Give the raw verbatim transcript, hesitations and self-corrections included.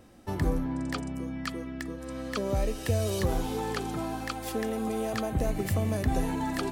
Feeling me, I'm a dog before my time.